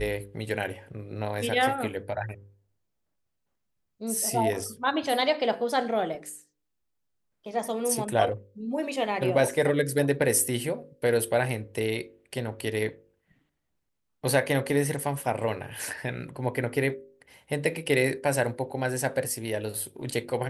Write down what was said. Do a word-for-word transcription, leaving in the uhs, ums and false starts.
eh, millonaria, no es Mirá, accesible para gente. mm, o sea, Sí, es, más millonarios que los que usan Rolex, que ya son un sí, montón, claro. muy Lo que millonarios. pasa es que Rolex vende prestigio, pero es para gente que no quiere, o sea, que no quiere ser fanfarrona, como que no quiere, gente que quiere pasar un poco más desapercibida. Los Jacob